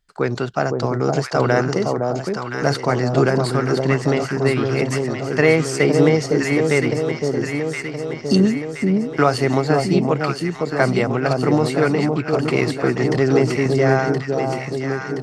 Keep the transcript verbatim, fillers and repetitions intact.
Cuentos para todos los restaurantes, las cuales duran solo tres meses de vigencia, tres, seis meses, depende. Y lo hacemos así porque cambiamos las promociones y porque después de tres meses ya